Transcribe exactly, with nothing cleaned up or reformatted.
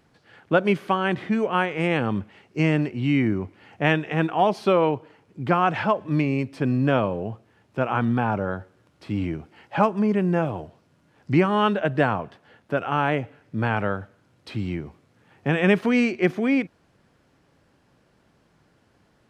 Let me find who I am in you. And, and also, God, help me to know that I matter to you. Help me to know, beyond a doubt, that I matter to you. And, and if we if we